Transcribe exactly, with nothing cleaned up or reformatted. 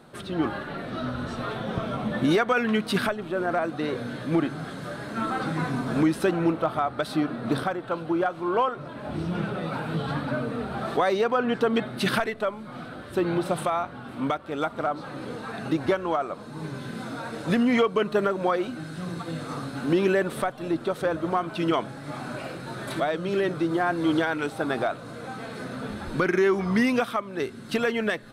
ci ñun yebal ñu ci xalif général des Mourides muy sëñ Mountakha Bachir di xaritam bu yàgg lool waaye yebal ñu tamit ci xaritam sëñ Moustapha Mbacké Lakram di genn wàllam lim ñu yóbbante nag mooy mi ngi leen fàttali cofeel bi mu am ci ñoom waaye mi ngi leen di ñaan ñu ñaanal Sénégal ba réew mii nga xam ne ci la ñu nekk